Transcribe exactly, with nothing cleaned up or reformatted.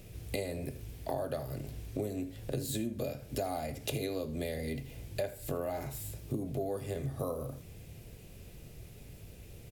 and Ardon. When Azubah died, Caleb married Ephrath, who bore him Hur.